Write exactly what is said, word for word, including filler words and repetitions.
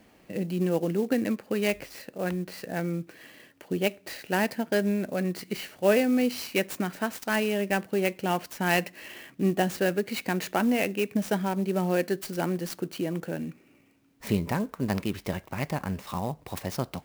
äh, die Neurologin im Projekt und ähm, Projektleiterin, und ich freue mich jetzt nach fast dreijähriger Projektlaufzeit, dass wir wirklich ganz spannende Ergebnisse haben, die wir heute zusammen diskutieren können. Vielen Dank, und dann gebe ich direkt weiter an Frau Professor Doktor